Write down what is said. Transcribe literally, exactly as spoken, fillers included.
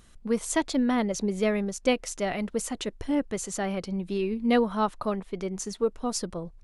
With such a man as Miserrimus Dexter, and with such a purpose as I had in view, no half-confidences were possible.